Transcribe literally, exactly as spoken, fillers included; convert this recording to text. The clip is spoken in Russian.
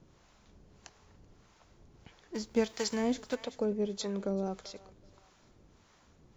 сбер ты знаешь кто такой virgin galactic